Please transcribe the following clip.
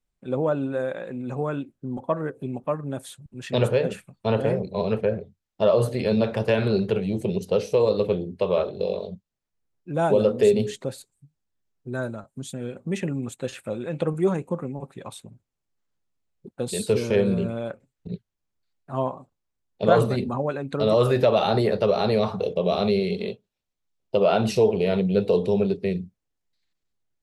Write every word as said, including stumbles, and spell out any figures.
اللي هو ال- اللي هو المقر المقر نفسه مش انا فاهم المستشفى، انا فاهم؟ فاهم اه انا فاهم. انا قصدي انك هتعمل انترفيو في المستشفى ولا في ال- تبع ال- لا ولا لا مش التاني؟ مش تس... لا لا مش مش المستشفى. الانترفيو هيكون ريموتلي اصلا. انت بس مش فاهمني. اه آه، انا فاهمك. قصدي ما هو انا الانترفيو. قصدي تبع اني تبع اني واحده تبع اني تبع اني شغل يعني من اللي انت قلتهم الاثنين.